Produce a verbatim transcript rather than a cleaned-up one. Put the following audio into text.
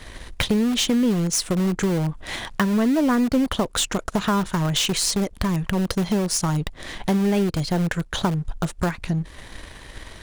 clean chemise from the drawer, and when the landing clock struck the half hour she slipped out onto the hillside and laid it under a clump of bracken.